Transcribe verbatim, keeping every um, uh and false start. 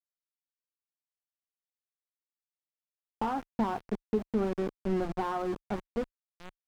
are thought to be situated in the valley of this